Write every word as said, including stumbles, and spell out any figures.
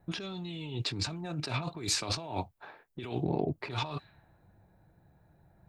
꾸준히 지금 삼 년째 하고 있어서 이렇게 하,